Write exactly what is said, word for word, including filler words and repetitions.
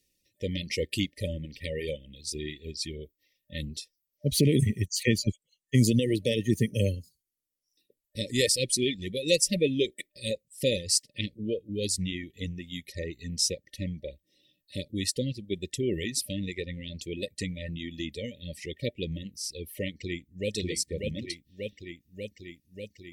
the mantra "keep calm and carry on" as the as your end. Absolutely, it's a case of things are never as bad as you think they are. Uh, yes, absolutely. But let's have a look at first at what was new in the U K in September. Uh, we started with the Tories finally getting around to electing their new leader after a couple of months of frankly rudderless government. Rudderly, rudderly, rudderly, rudderly.